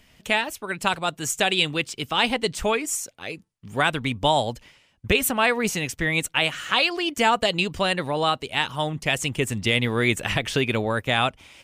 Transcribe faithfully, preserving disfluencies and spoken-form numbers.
We're going to talk about the study in which, if I had the choice, I'd rather be bald. Based on my recent experience, I highly doubt that new plan to roll out the at-home testing kits in January is actually going to work out.